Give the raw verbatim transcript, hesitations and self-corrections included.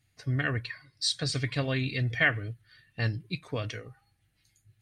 America, specifically in Peru and Ecuador.